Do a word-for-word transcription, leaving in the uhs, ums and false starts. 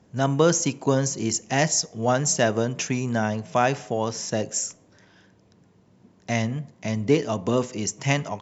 Number sequence is S one seven three nine five four six N and date of birth is ten